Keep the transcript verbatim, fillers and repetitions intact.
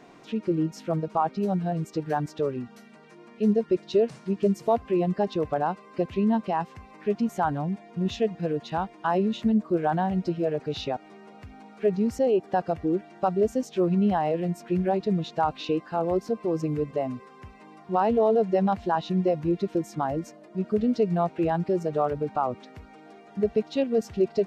three colleagues from the party on her Instagram story. In the picture, we can spot Priyanka Chopra, Katrina Kaif, Kriti Sanon, Nusrat Bharucha, Ayushmann Khurrana and Tahira Kashyap. Producer Ekta Kapoor, publicist Rohini Iyer and screenwriter Mushtaq Sheikh are also posing with them. While all of them are flashing their beautiful smiles, we couldn't ignore Priyanka's adorable pout. The picture was clicked at